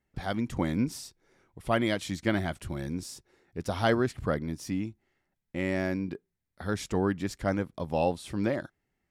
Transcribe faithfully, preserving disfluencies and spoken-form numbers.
having twins. We're finding out she's going to have twins. It's a high-risk pregnancy, and her story just kind of evolves from there.